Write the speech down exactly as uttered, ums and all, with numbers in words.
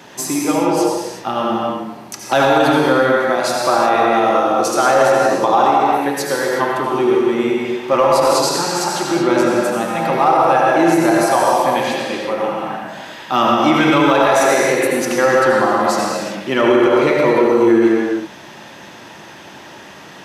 Seagulls. Um, I've always been very impressed by uh, the size of the body. It fits very comfortably with me, but also it's just got such a good resonance, and I think a lot of that is that soft finish that they put on there. Um, even though, like I say, it's these character marks, and you know, with the pick over the years,